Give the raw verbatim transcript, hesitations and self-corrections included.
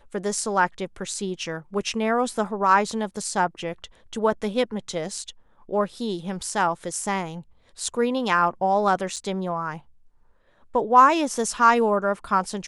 for this selective procedure, which narrows the horizon of the subject to what the hypnotist, or he himself, is saying, screening out all other stimuli. But why is this high order of concentration